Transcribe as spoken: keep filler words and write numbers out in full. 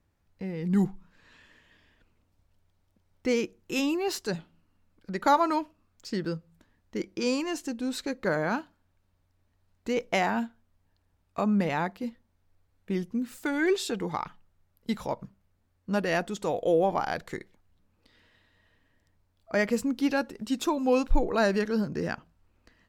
øh, nu. Det eneste, og det kommer nu, tippet, det eneste du skal gøre, det er at mærke, hvilken følelse du har i kroppen, når det er, at du står og overvejer et køb. Og jeg kan sådan give dig de to modpoler i virkeligheden det her.